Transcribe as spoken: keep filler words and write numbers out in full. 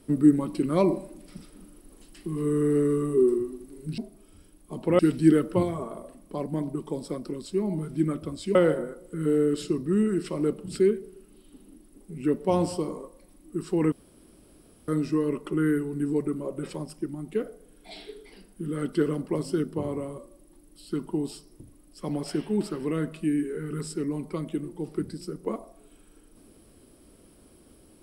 bi matinal. Euh, après, je ne dirais pas par manque de concentration, mais d'inattention. Euh, ce but, il fallait pousser. Je pense qu'il faut un joueur clé au niveau de ma défense qui manquait. Il a été remplacé par euh, Seko, Samasekou, c'est vrai qu'il est resté longtemps qu'il ne compétissait pas.